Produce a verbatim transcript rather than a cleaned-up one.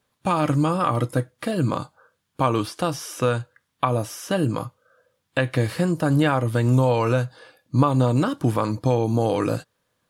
Parma arte kelma, palus tasse alas selma, ecce genta niarve ngole, mana napuvan po mole.